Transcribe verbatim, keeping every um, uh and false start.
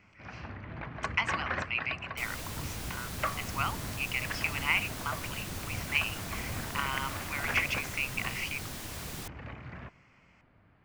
As well as me being in there, of course. Um, as well, you get a Q and A monthly with me. Um, we're introducing a few